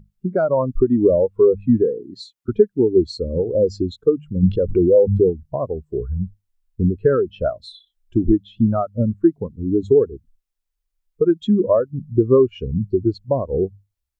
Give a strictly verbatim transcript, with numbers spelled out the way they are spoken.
He got on pretty well for a few days, particularly so as his coachman kept a well-filled bottle for him in the carriage house, to which he not unfrequently resorted. But a too ardent devotion to this bottle